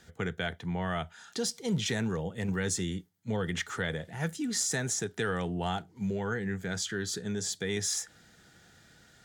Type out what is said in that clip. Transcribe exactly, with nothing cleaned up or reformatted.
put it back to Maura. Just in general, in resi mortgage credit, have you sensed that there are a lot more investors in this space?